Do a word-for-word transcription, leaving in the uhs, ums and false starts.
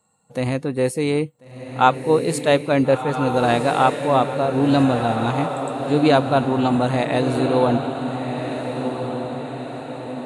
हैं तो जैसे ये आपको इस टाइप का इंटरफेस नज़र आएगा। आपको आपका रूल नंबर डालना है, जो भी आपका रूल नंबर है एल ज़ीरो वन